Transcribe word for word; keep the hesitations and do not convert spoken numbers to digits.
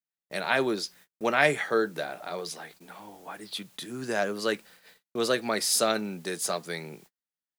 And I was, when I heard that, I was like, no, why did you do that? It was like, it was like my son did something